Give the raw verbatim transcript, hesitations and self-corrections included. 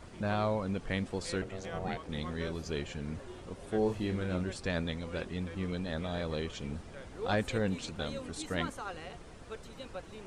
Now, in the painful searching realization, a full human understanding of that inhuman annihilation, I turned to them for strength.